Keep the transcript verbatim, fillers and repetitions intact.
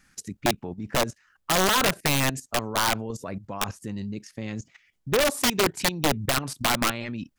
people, because a lot of fans of rivals like Boston and Knicks fans, they'll see their team get bounced by Miami